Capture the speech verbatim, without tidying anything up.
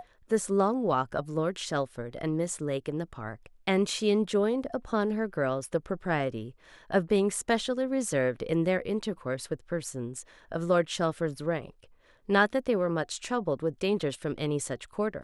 this long walk of Lord Shelford and Miss Lake in the park, and she enjoined upon her girls the propriety of being specially reserved in their intercourse with persons of Lord Shelford's rank, not that they were much troubled with dangers from any such quarter.